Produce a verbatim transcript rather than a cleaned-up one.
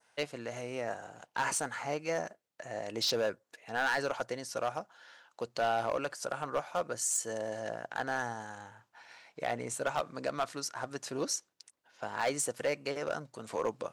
شايف اللي هي احسن حاجة آه للشباب. يعني انا عايز اروحها تاني الصراحة. كنت هقول لك الصراحة نروحها، بس آه انا يعني الصراحة مجمع فلوس، حبة فلوس. فعايز السفرية الجاية بقى نكون في اوروبا.